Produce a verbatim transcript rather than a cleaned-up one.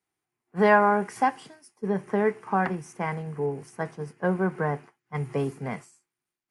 There are exceptions to the third-party standing rules such as overbreadth and vagueness.